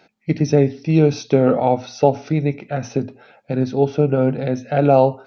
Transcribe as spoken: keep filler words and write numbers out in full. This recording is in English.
It is a thioester of sulfenic acid and is also known as allyl